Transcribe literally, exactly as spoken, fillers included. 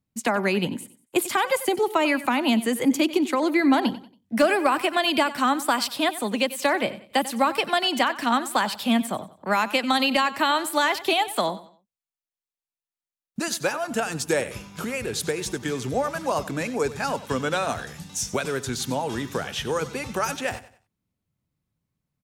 star ratings. It's time to simplify your finances and take control of your money. Go to rocketmoney.com slash cancel to get started. That's rocketmoney.com slash cancel. rocketmoney.com slash cancel. This Valentine's Day, create a space that feels warm and welcoming with help from Menards. Whether it's a small refresh or a big project,